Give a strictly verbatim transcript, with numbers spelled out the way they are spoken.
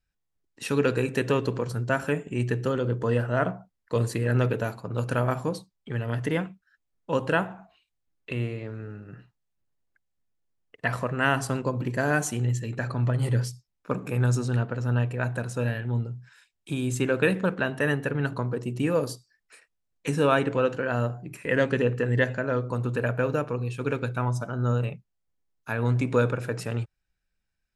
Yo creo que diste todo tu porcentaje y diste todo lo que podías dar, considerando que estabas con dos trabajos y una maestría. Otra, em, las jornadas son complicadas y necesitas compañeros, porque no sos una persona que va a estar sola en el mundo. Y si lo querés por plantear en términos competitivos, eso va a ir por otro lado. Y creo que te tendrías que hablar con tu terapeuta, porque yo creo que estamos hablando de algún tipo de perfeccionismo.